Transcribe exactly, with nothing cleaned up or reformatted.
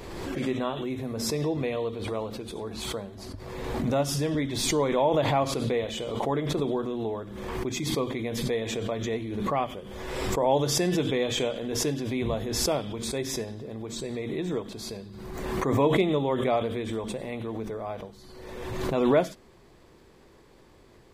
He did not leave him a single male of his relatives or his friends. Thus Zimri destroyed all the house of Baasha, according to the word of the Lord, which he spoke against Baasha by Jehu the prophet. For all the sins of Baasha and the sins of Elah his son, which they sinned, and which they made Israel to sin, provoking the Lord God of Israel to anger with their idols. Now the rest